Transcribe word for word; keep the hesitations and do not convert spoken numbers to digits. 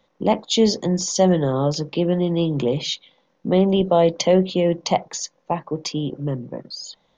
Lectures and seminars are given in English, mainly by Tokyo Tech's faculty members.